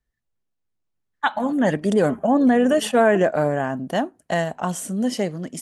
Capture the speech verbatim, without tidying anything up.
Ha, onları biliyorum. Onları da şöyle öğrendim. Ee, aslında şey bunu